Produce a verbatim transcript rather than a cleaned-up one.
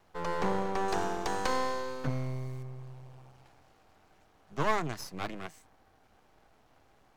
ドアが閉まります。